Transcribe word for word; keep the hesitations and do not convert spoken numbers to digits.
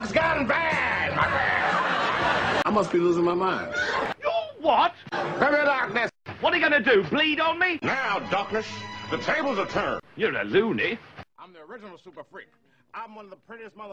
It's gone bad, my man. I must be losing my mind. You what? Come here, darkness. What are you gonna do, bleed on me? Now, darkness, the tables are turned. You're a loony. I'm the original super freak. I'm one of the prettiest mother